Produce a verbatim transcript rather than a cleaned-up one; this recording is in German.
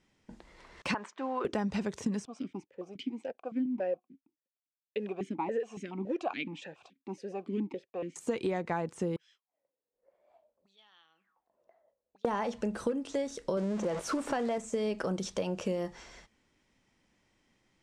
Kannst du deinem Perfektionismus etwas Positives abgewinnen? Weil in gewisser Weise ist es ja auch eine gute Eigenschaft, dass du sehr gründlich bist, sehr ehrgeizig. Ja, ich bin gründlich und sehr zuverlässig und ich denke,